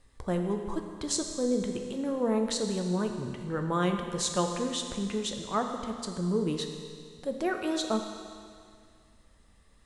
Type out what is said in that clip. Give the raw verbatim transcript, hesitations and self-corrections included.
Play will put discipline into the inner ranks of the enlightened and remind the sculptors, painters, and architects of the movies that there is a